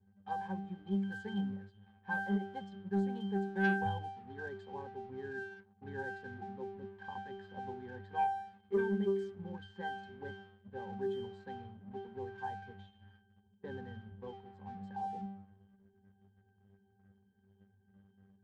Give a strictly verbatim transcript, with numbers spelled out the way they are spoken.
um, how unique the singing is. How, and it fits, the singing fits very well with the lyrics, a lot of the weird lyrics and the, the topics of the lyrics. It all, it all makes more sense with the original singing, with the really high-pitched feminine vocals on this album.